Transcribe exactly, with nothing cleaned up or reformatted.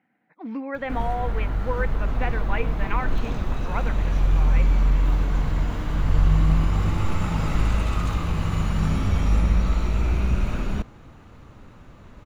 Lure them all with words of a better life than our king and brother has provided.